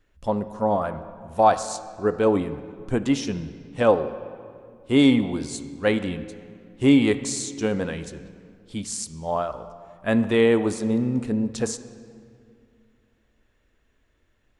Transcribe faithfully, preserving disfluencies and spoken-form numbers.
upon crime, vice, rebellion, perdition, hell. He was radiant. He exterminated. He smiled, and there was an incontestable